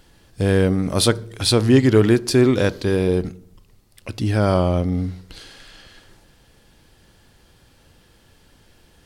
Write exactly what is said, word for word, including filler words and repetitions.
Øhm, og så, så virker det jo lidt til, at øh, de her... Øh,